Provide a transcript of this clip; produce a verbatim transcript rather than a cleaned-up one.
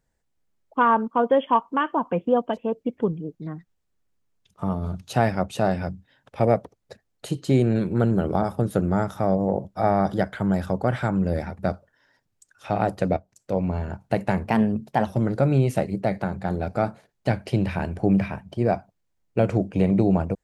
ความ culture shock มากกว่าไปเที่ยวประเทศญี่ปุ่นอีกนะอ๋อใช่ครับใช่ครับเพราะแบบที่จีนมันเหมือนว่าคนส่วนมากเขาอ่าอยากทำอะไรเขาก็ทำเลยครับแบบเขาอาจจะแบบโตมาแตกต่างกันแต่ละคนมันก็มีนิสัยที่แตกต่างกันแล้วก็จากถิ่นฐานภูมิฐานที่แบบเราถูกเลี้ยงดูมาด้วย